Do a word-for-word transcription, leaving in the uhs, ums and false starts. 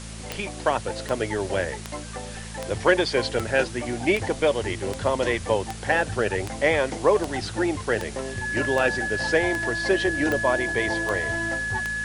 keep profits coming your way. The Printa system has the unique ability to accommodate both pad printing and rotary screen printing, utilizing the same precision unibody base frame.